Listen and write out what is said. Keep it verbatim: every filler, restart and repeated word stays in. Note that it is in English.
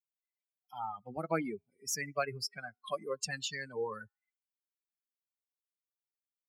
Uh, but what about you? Is there anybody who's kind of caught your attention or